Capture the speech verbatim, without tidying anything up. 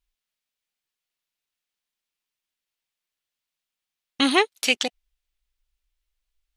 Ujú, sí, cla